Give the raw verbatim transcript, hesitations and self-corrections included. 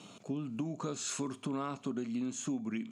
col duca sfortunato degli insubri.